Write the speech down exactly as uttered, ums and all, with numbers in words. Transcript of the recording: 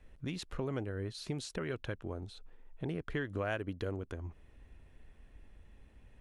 These preliminaries seemed stereotyped ones, and he appeared glad to be done with them.